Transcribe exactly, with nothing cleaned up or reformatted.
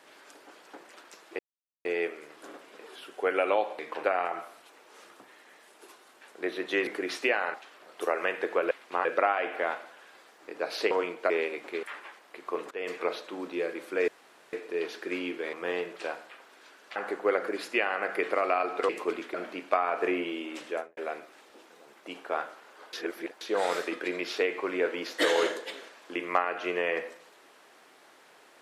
E su quella lotta da l'esegesi cristiana, naturalmente quella ebraica è da secoli che, che, che contempla, studia, riflette, scrive, commenta, anche quella cristiana che tra l'altro secoli tanti padri già nell'antica civilizzazione dei primi secoli ha visto l'immagine